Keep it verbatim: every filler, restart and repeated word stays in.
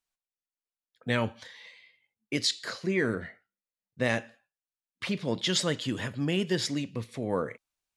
Now, it's clear that people just like you have made this leap before.